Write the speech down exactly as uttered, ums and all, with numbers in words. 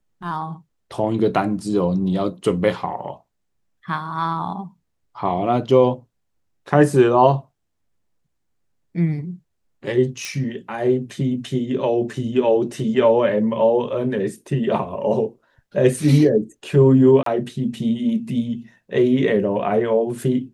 好，同一个单字哦，你要准备好哦。好，好，那就开始喽。嗯，H I P P O P O T O M O N S T R O S E S Q U I P P E D A L I O V